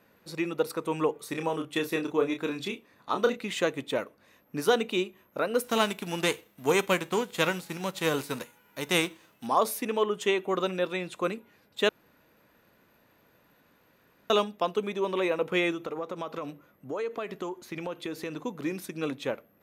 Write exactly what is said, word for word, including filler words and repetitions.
శ్రీను దర్శకత్వంలో సినిమాను చేసేందుకు అంగీకరించి అందరికీ షాక్ ఇచ్చాడు. నిజానికి రంగస్థలానికి ముందే బోయపాటితో చరణ్ సినిమా చేయాల్సిందే. అయితే మాస్ సినిమాలు చేయకూడదని నిర్ణయించుకొని చరణ్ పంతొమ్మిది వందల ఎనభై ఐదు తర్వాత మాత్రం బోయపాటితో సినిమా చేసేందుకు గ్రీన్ సిగ్నల్ ఇచ్చాడు.